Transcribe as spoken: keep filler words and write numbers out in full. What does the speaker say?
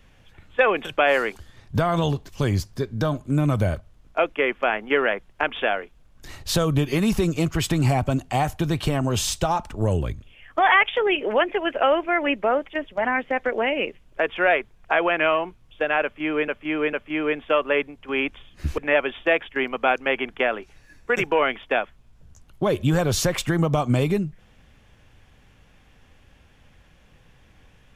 So inspiring. Donald, please, d- don't, none of that. Okay, fine. You're right. I'm sorry. So did anything interesting happen after the camera stopped rolling? Well, actually, once it was over, we both just went our separate ways. That's right. I went home, sent out a few in a few in a few insult-laden tweets, wouldn't have a sex dream about Megyn Kelly. Pretty boring stuff. Wait, you had a sex dream about Megyn?